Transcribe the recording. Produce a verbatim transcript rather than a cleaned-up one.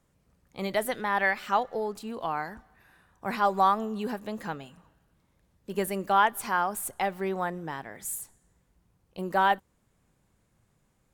And it doesn't matter how old you are or how long you have been coming, because in God's house, everyone matters. In God's